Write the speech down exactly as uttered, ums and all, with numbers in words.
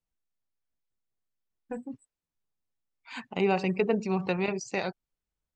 ايوه، عشان كده انت مهتميه بالساقه.